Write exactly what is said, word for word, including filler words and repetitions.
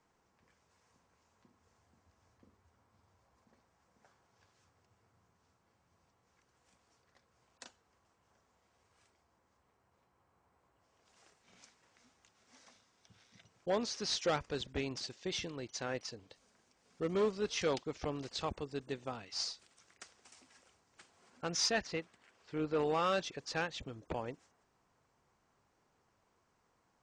Once the strap has been sufficiently tightened, remove the choker from the top of the device and set it through the large attachment point